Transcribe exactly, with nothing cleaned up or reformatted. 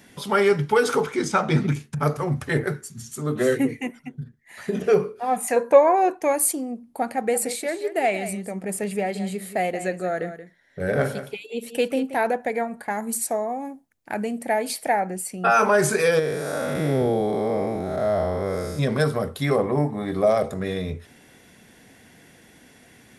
Mas depois que eu fiquei sabendo que tá tão perto desse lugar. Entendeu? Nossa, eu tô, tô assim, com a cabeça cheia de ideias, então, para essas viagens de férias agora. É. Fiquei, fiquei tentada a pegar um carro e só adentrar a estrada, assim. Ah, mas é. Tinha mesmo aqui, eu alugo e lá também.